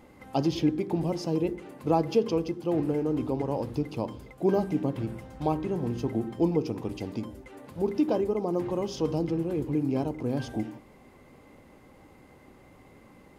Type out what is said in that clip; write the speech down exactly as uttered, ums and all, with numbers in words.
आज शिल्पी कुंभार साहि राज्य चलचित्र उन्नयन निगमर अध्यक्ष कुना त्रिपाठी माटीर मनुष्य को उन्मोचन करिसेंती। मूर्ति कारीगर मानकर श्रद्धांजलि एभली नियारा प्रयास को